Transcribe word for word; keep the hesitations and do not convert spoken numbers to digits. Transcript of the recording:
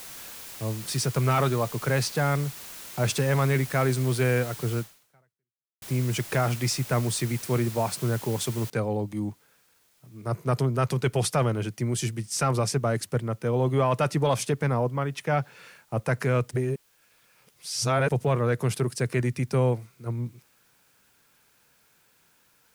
si sa tam narodil ako kresťan a ešte evangelikalizmus je akože tým, že každý si tam musí vytvoriť vlastnú nejakú osobnú teológiu. Na, na, tom, na tom to je postavené, že ty musíš byť sám za seba expert na teológiu, ale tá ti bola vštepená od malička a tak tý, sa populárna rekonštrukcia, kedy títo